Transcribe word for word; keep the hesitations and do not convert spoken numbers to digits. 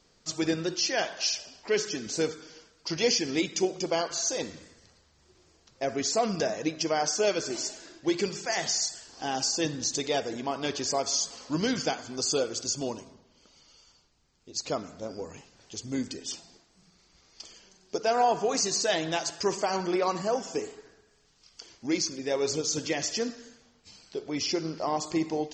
within the church. Christians have traditionally talked about sin. Every Sunday at each of our services, we confess our sins together. You might notice I've removed that from the service this morning. It's coming, don't worry. Just moved it. But there are voices saying that's profoundly unhealthy. Recently there was a suggestion that we shouldn't ask people